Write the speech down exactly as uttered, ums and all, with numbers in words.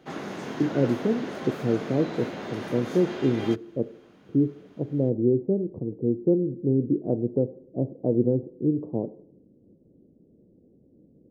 In addition, it highlights that consensus in respective of mediation conclusions may be admitted as evidence in court.